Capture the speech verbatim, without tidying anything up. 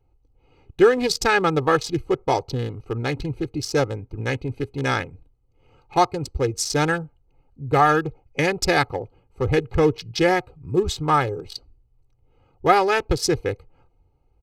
During his time on the varsity football team from nineteen fifty-seven through nineteen fifty-nine, Hawkins played center, guard, and tackle for head coach Jack Moose Myers. While at Pacific,